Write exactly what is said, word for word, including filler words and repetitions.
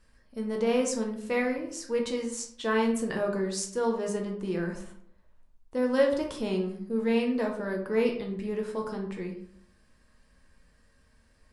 In the days when fairies, witches, giants, and ogres still visited the earth, there lived a king who reigned over a great and beautiful country.